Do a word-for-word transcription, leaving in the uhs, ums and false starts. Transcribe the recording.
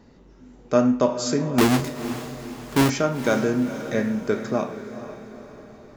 Tan Tock Seng LINK Fu Shan Garden and The Club